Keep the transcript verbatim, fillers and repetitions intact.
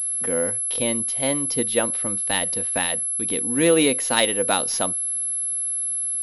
can tend to jump from fad to fad. We get really excited about something.